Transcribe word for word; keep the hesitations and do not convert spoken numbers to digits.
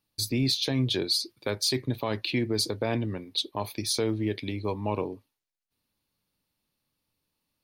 It is these changes that signify Cuba's abandonment of the Soviet legal model.